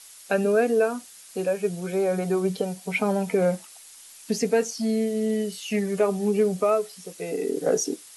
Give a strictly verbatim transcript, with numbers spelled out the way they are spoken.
à Noël là. Et là, je vais bouger euh, les deux week-ends prochains, donc euh, je sais pas si, si je vais faire bouger ou pas, ou si ça fait assez.